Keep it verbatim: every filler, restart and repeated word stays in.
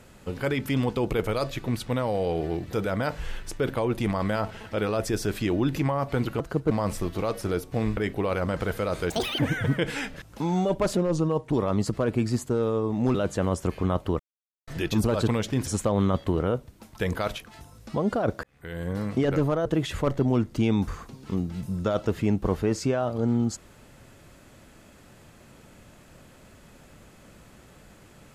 Care e filmul tău preferat? Și cum spunea o de-a mea, sper ca ultima mea relație să fie ultima, pentru că, că m-am săturat să le spun care e culoarea mea preferată. Mă pasionează natura. Mi se pare că există mult relația noastră cu natura. Deci îmi place cunoștință să stau în natură. Te încarci? Mă încarc. E, e adevărat, trec și foarte mult timp, dată fiind profesia, în